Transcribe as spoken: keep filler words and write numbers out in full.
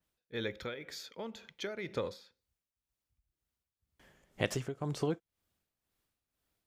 Elektra X und Jarritos. Herzlich willkommen zurück